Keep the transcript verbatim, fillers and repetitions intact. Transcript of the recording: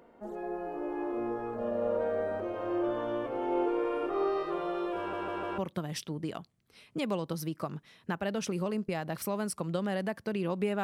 Športové štúdio. Nebolo to zvykom. Na predošlých olympiádach v Slovenskom dome redaktori Robieva